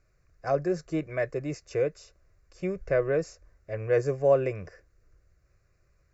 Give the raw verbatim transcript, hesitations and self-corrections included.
Aldersgate Methodist Church, Kew Terrace and Reservoir Link